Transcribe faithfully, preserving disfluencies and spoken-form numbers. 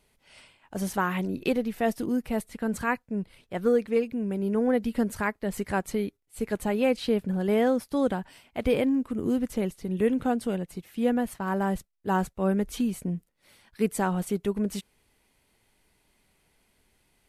Og så svarer han i et af de første udkast til kontrakten, jeg ved ikke hvilken, men i nogle af de kontrakter, sekretariatschefen havde lavet, stod der, at det enten kunne udbetales til en lønkonto eller til et firma, svarer Lars Boje Mathiesen. Ritzau har set dokumentation